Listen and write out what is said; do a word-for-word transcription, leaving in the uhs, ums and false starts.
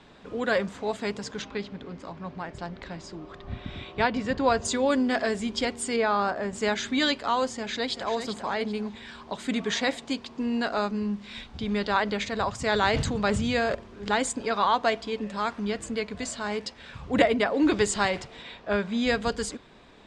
oder im Vorfeld das Gespräch mit uns auch nochmal als Landkreis sucht. Ja, die Situation äh, sieht jetzt sehr, äh, sehr schwierig aus, sehr schlecht sehr aus schlecht und vor allen Dingen auch für die Beschäftigten, ähm, die mir da an der Stelle auch sehr leid tun, weil sie äh, leisten ihre Arbeit jeden Tag und jetzt in der Gewissheit oder in der Ungewissheit, äh, wie wird es